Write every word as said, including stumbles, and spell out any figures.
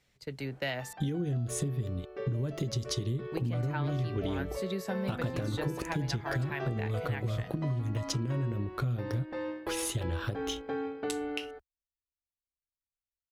to do this. Yoweri Museveni nuwategekere kumara muri buri akatanga ko kutegeka mu mwaka gwa kumi mwenda kinana na mukaga kwishyana hati